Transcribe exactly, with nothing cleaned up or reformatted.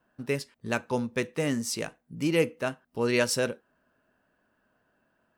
Antes, la competencia directa podría ser